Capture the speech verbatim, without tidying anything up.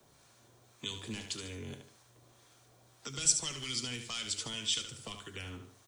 You'll connect to the internet. The best part of Windows ninety-five is trying to shut the fucker down.